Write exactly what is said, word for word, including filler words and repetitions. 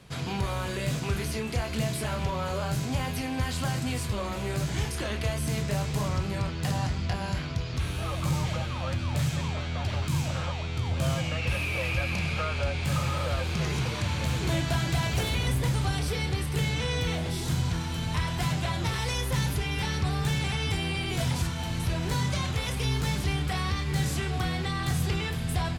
Молли, мы висим как Глеб Самойлов. Ни один наш лайф не вспомню, сколько себя помню. э-э. Мы подавились на кубаче без крыш. Это канализация малыш. Со мной ты близкий, мы взлетаем, нажимай на слив.